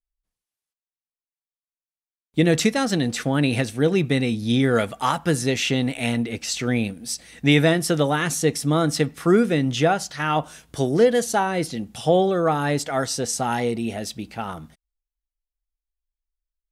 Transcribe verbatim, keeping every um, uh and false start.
You know, two thousand twenty has really been a year of opposition and extremes. The events of the last six months have proven just how politicized and polarized our society has become.